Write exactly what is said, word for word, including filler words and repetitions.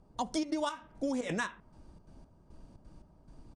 เอากินดิวะกูเห็นอะ